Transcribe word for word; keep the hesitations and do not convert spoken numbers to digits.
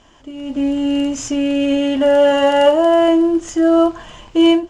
di silenzio in